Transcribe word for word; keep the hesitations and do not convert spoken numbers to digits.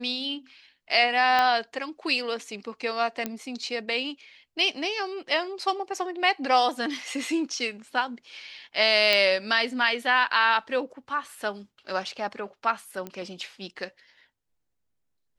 mim era tranquilo, assim, porque eu até me sentia bem nem nem eu eu não sou uma pessoa muito medrosa nesse sentido, sabe. Eh, mas mais a a preocupação, eu acho que é a preocupação que a gente fica.